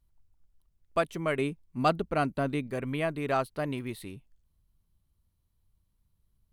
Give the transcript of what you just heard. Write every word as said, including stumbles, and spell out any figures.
ਪਚਮੜੀ ਮੱਧ ਪ੍ਰਾਂਤਾਂ ਦੀ ਗਰਮੀਆਂ ਦੀ ਰਾਜਧਾਨੀ ਵੀ ਸੀ।